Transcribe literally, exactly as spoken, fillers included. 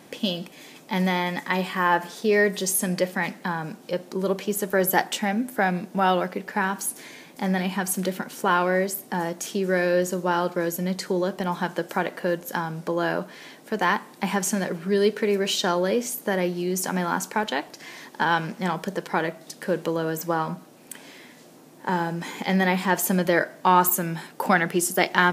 pink. And then I have here just some different, um, a little piece of rosette trim from Wild Orchid Crafts. And then I have some different flowers, a tea rose, a wild rose, and a tulip, and I'll have the product codes um, below for that. I have some of that really pretty Rochelle lace that I used on my last project, um, and I'll put the product code below as well. Um, and then I have some of their awesome corner pieces. I